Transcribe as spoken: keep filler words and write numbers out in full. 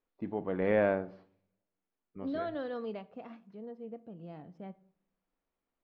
tipo peleas, no No, sé. no, no, mira, es que ay, yo no soy de pelear, o sea,